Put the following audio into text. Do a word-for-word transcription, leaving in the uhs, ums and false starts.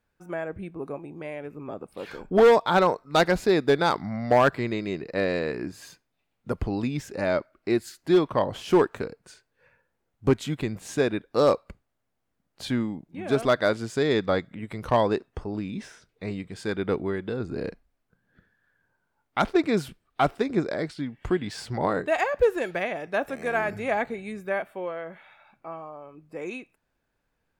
Matter, people are gonna be mad as a motherfucker. Well, I don't like I said, they're not marketing it as the police app. It's still called Shortcuts, but you can set it up to yeah. just like I just said, like you can call it police and you can set it up where it does that. I think it's I think it's actually pretty smart. The app isn't bad. That's a good mm. idea. I could use that for um dates.